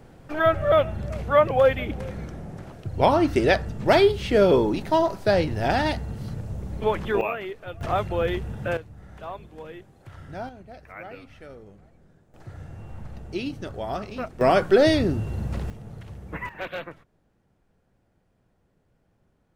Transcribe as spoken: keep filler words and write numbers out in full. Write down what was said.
Run, run, run, Whitey. Whitey, that's Rachel. You can't say that. Well, you're what? White, and I'm white, and Dom's white. No, that's kind Rachel. Of. He's not white, he's bright blue.